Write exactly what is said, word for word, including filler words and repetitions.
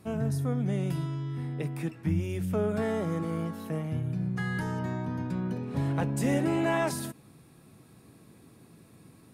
For me, it could be for anything. I didn't ask